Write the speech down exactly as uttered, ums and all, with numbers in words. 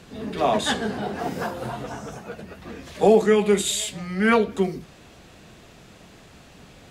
Klaas. Hoogulder smulkom.